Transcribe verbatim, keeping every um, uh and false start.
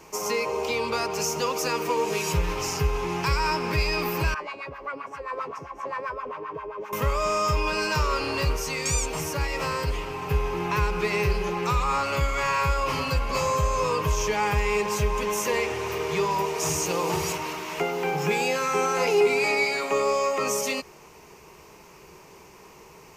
Thinking about there's no time for regrets. I've been from London to Taiwan. I've been all around the globe trying to protect your soul. We are